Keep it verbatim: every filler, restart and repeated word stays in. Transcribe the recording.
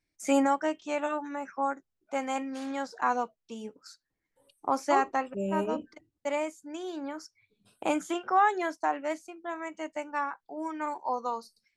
sino que quiero mejor tener niños adoptivos. O sea, tal vez Ok. adopte tres niños. En cinco años tal vez simplemente tenga uno o dos,